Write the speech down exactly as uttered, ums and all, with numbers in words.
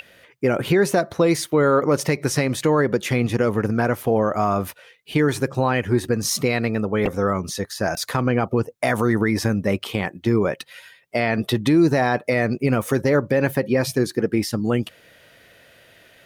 you know, here's that place where let's take the same story, but change it over to the metaphor of here's the client who's been standing in the way of their own success, coming up with every reason they can't do it. And to do that, and, you know, for their benefit, yes, there's going to be some link